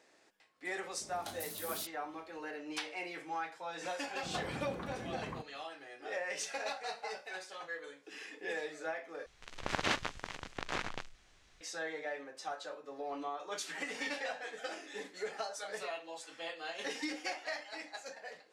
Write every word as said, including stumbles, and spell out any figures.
Beautiful stuff there, Joshy. I'm not going to let him near any of my clothes, that's for sure. That's why they call me Iron Man, mate. Yeah, exactly. First time for everything. Yeah, exactly. So you gave him a touch up with the lawnmower. It looks pretty good. Some side lost a bet, mate. Yeah, exactly.